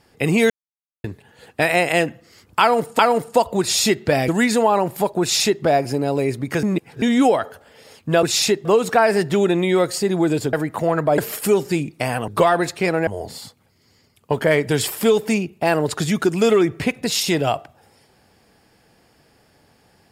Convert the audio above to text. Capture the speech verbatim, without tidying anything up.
And here's and, and I don't I don't fuck with shitbags. The reason why I don't fuck with shitbags in L A is because New York, no shit. Those guys that do it in New York City, where there's a, every corner by filthy animals, garbage can on animals. Okay, there's filthy animals because you could literally pick the shit up.